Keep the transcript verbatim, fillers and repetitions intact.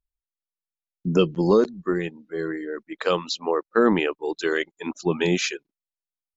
The blood-brain barrier becomes more permeable during inflammation.